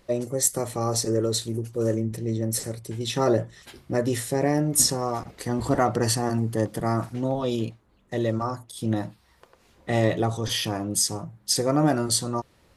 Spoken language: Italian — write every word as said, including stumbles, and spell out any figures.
in questa fase dello sviluppo dell'intelligenza artificiale, la differenza che è ancora presente tra noi e le macchine è la coscienza. Secondo me non sono